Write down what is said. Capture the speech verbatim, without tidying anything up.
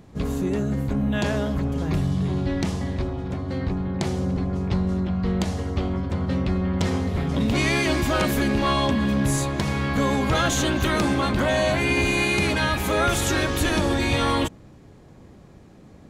Fifth and never planned it. A million perfect moments go rushing through my brain. Our first trip to the ocean.